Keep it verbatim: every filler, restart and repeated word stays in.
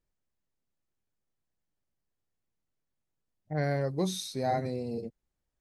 آه بص يعني